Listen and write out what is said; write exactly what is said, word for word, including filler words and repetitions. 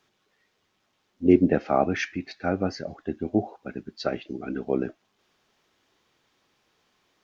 Neben der Farbe spielt teilweise auch der Geruch bei der Bezeichnung eine Rolle.